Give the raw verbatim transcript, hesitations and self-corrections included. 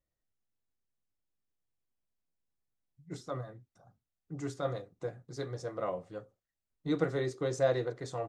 Giustamente, giustamente, se- mi sembra ovvio. Io preferisco le serie perché sono